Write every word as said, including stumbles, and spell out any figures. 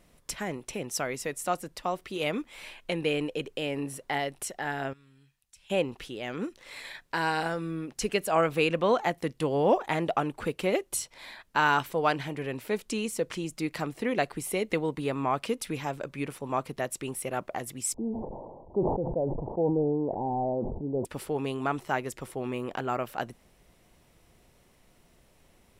ten, ten, sorry. So it starts at twelve p.m. and then it ends at um, ten p.m. Um, tickets are available at the door and on Quicket uh, for one hundred fifty. So please do come through. Like we said, there will be a market. We have a beautiful market that's being set up as we speak. Good sisters performing, uh, performing, Mum Thug is performing, a lot of other